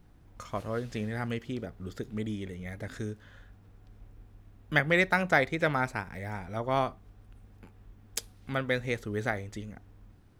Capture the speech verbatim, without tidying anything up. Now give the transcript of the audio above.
ขอโทษจริงๆที่ทำให้พี่แบบรู้สึกไม่ดีอะไรเงี้ยแต่คือแม็กไม่ได้ตั้งใจที่จะมาสายอะแล้วก็มันเป็นเหตุสุดวิสัยจริงๆอะ